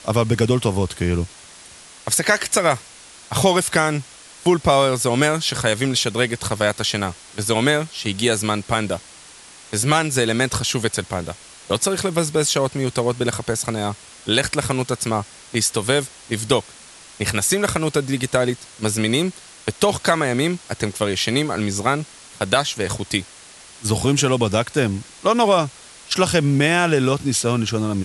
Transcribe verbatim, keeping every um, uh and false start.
אבל בגדול טובות כאילו. הפסקה קצרה. החורף כאן, פול פאוור, זה אומר שחייבים לשדרג את חוויית השינה, וזה אומר שהגיע זמן פנדה. וזמן זה אלמנט חשוב אצל פנדה. לא צריך לבזבז שעות מיותרות בלחפש חניה, ללכת לחנות עצמה, להסתובב, לבדוק. נכנסים לחנות הדיגיטלית, מזמינים, ותוך כמה ימים אתם כבר ישנים על מזרן חדש ואיכותי. זוכרים שלא בדקתם? לא נורא. יש לכם מאה לילות ניסיון לישון על המזרן.